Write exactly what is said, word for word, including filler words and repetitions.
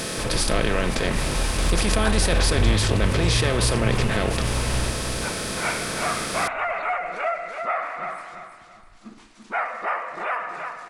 or to start your own thing. If you find this episode useful, then please share with someone it can help.